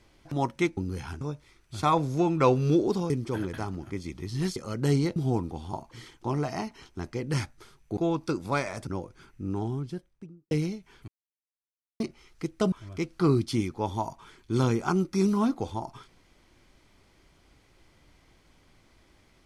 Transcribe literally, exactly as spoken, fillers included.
Một cái của người Hàn thôi, sao vuông đầu mũ thôi, cho người ta một cái gì đấy rất ở đây ấy, hồn của họ có lẽ là cái đẹp của cô tự vệ Hà Nội nó rất tinh tế. Cái tâm, cái cử chỉ của họ, lời ăn tiếng nói của họ